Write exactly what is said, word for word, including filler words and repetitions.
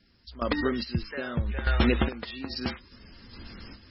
My brims is down, and if them Jesus